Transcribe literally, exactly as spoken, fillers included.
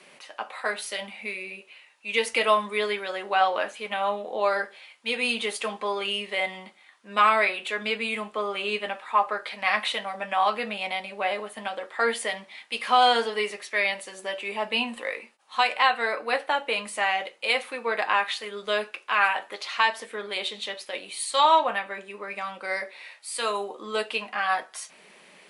a person who you just get on really, really well with, you know, or maybe you just don't believe in marriage, or maybe you don't believe in a proper connection or monogamy in any way with another person because of these experiences that you have been through. However, with that being said, if we were to actually look at the types of relationships that you saw whenever you were younger, so looking at